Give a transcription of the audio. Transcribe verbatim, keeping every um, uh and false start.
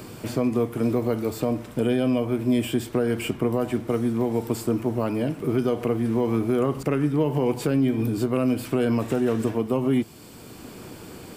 Sądu Okręgowego Sąd Rejonowy w niniejszej sprawie przeprowadził prawidłowo postępowanie, wydał prawidłowy wyrok, prawidłowo ocenił zebrany w sprawie materiał dowodowy.